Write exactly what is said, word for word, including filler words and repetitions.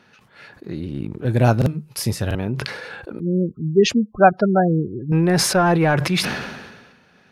E agrada-me, sinceramente. Hum, Deixa-me pegar também nessa área artística.